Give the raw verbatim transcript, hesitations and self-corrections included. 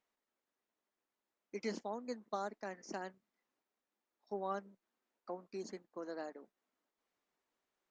It is found in Park and San Juan counties in Colorado.